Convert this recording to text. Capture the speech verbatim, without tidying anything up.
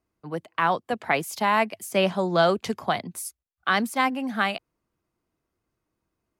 without the price tag, say hello to Quince. I'm snagging high